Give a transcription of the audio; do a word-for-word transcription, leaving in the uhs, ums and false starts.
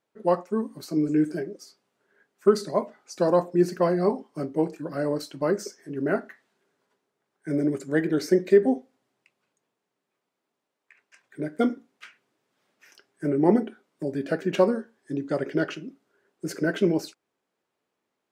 Walkthrough of some of the new things. First off, start off Music I O on both your iOS device and your Mac, and then with a regular sync cable, connect them. In a moment, they'll detect each other and you've got a connection. This connection will